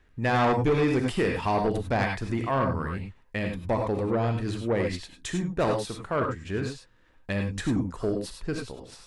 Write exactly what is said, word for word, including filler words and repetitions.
Now Billy the Kid hobbled back to the armory and buckled around his waist two belts of cartridges and two Colt's pistols.